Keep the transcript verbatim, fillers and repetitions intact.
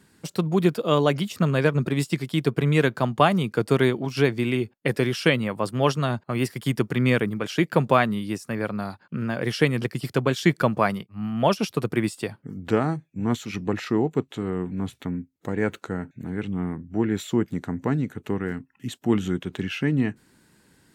Что тут будет, э, логичным, наверно, привести какие-то примеры компаний, которые уже ввели это решение. Возможно, э, есть какие-то примеры небольших компаний, есть, наверно, м, решения для каких-то больших компаний. Можешь что-то привести? Да, у нас уже большой опыт. э, У нас там порядка, наверное, более сотни компаний, которые используют это решение.